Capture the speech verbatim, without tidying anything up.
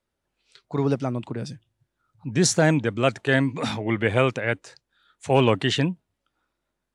প্লানত কৰি আছে This time the blood camp will be held at four locations